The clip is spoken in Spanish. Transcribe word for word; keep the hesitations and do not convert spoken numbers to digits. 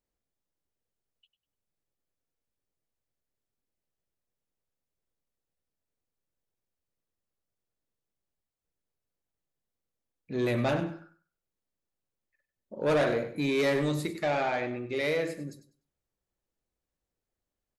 Le Mans. Órale, ¿y es música en inglés? En es-